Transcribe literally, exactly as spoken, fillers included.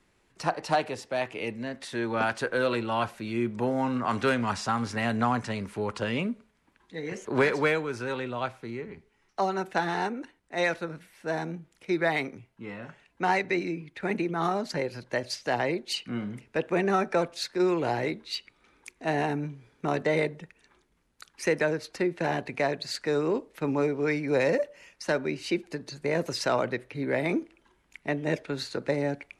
T- take us back, Edna, to uh, to early life for you. Born, I'm doing my sums now, nineteen fourteen. Yes. Where where was early life for you? On a farm out of um, Kerrang. Yeah. Maybe twenty miles out at that stage. Mm. But when I got school age, um, my dad said I was too far to go to school from where we were, so we shifted to the other side of Kerrang, and that was about